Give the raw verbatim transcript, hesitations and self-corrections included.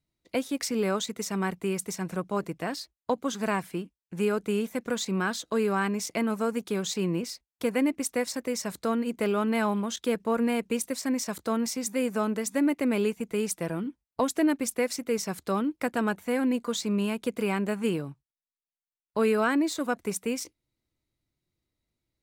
Έχει εξηλαιώσει τις αμαρτίες της ανθρωπότητας, όπως γράφει, διότι ήθε προς ημάς ο Ιωάννης εν οδό δικαιοσύνης, και δεν επιστεύσατε εις αυτόν οι τελώνε όμως και επόρνε επίστευσαν εις αυτόν σεις δε ειδώντες δε μετεμελήθητε ύστερον, ώστε να πιστεύσετε εις αυτόν, κατά Ματθαίον είκοσι ένα και τριάντα δύο. Ο Ιωάννης ο Βαπτιστής